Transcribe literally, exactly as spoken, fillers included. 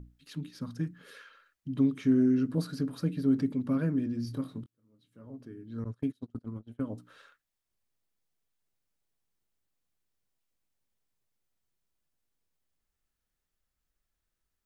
fiction qui sortait. Donc euh, je pense que c'est pour ça qu'ils ont été comparés, mais les histoires sont totalement différentes et les intrigues sont totalement différentes.